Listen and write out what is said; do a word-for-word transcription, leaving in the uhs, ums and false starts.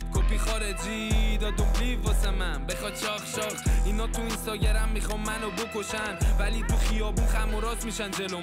کپی خارجی داد و بلیو واسه من بخواد شاخ شاخ اینا تو اینستاگرام میخوام منو بکشن ولی تو خیابون خم و راست میشن جلو